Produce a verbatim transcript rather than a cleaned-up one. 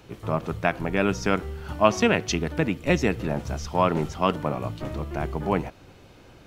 Itt tartották meg először, a szövetséget pedig ezerkilencszázharminchatban alakították a Bonyhádon.